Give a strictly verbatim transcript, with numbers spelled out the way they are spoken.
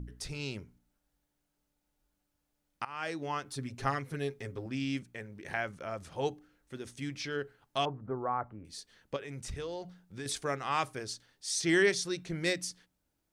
team. I want to be confident and believe and have, have hope for the future of the Rockies. But until this front office seriously commits